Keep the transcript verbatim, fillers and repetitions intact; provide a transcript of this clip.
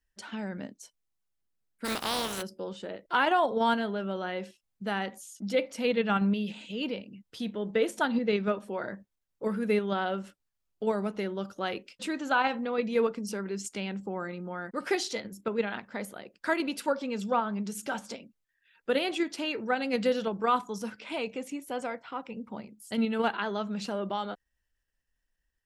retirement from all of this bullshit. I don't want to live a life that's dictated on me hating people based on who they vote for or who they love or what they look like. Truth is, I have no idea what conservatives stand for anymore. We're Christians, but we don't act Christ-like. Cardi B twerking is wrong and disgusting. But Andrew Tate running a digital brothel is okay because he says our talking points. And you know what? I love Michelle Obama.